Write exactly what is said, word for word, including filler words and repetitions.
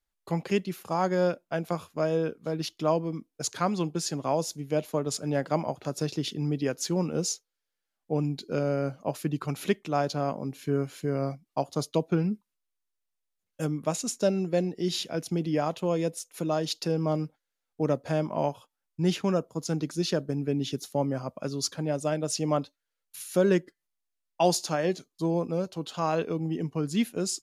konkret die Frage einfach, weil, weil ich glaube, es kam so ein bisschen raus, wie wertvoll das Enneagramm auch tatsächlich in Mediation ist und äh, auch für die Konfliktleiter und für, für auch das Doppeln. Ähm, was ist denn, wenn ich als Mediator jetzt vielleicht, Tillmann oder Pam auch, nicht hundertprozentig sicher bin, wenn ich jetzt vor mir habe? Also es kann ja sein, dass jemand völlig austeilt, so, ne, total irgendwie impulsiv ist